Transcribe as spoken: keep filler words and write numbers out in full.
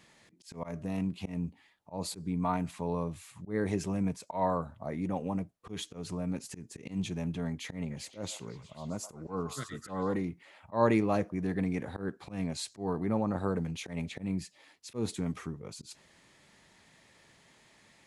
So I then can also be mindful of where his limits are. Uh, you don't want to push those limits to, to injure them during training, especially. Um, that's the worst. Right. It's already already likely they're going to get hurt playing a sport. We don't want to hurt them in training. Training's supposed to improve us. It's